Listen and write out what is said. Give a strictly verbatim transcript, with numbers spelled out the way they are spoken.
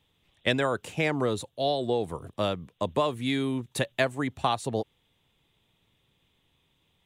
And there are cameras all over, uh, above you to every possible